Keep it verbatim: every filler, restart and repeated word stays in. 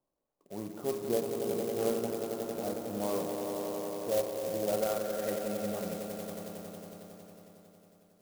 We could get to the pyramid by tomorrow, said the other, taking the money.